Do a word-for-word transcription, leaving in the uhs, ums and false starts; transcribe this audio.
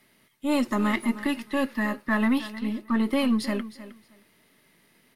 Eeldame, et kõik töötajad peale Mihkli olid eelmisel